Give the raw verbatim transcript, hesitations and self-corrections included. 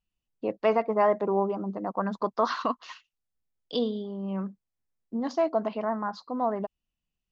que pese a que sea de Perú, obviamente no conozco todo. Y no sé, contagiarme más como de la